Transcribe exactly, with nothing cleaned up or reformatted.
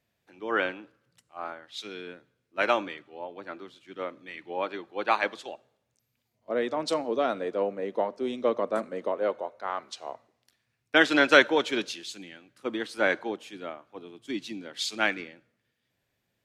很多人啊、呃、是来到美國，我想都是覺得美國這個國家還不錯。我哋當中好多人嚟到美國，都應該覺得美國呢個國家唔錯。但是呢，在過去的幾十年，特別是在過去的或者說最近的十來年，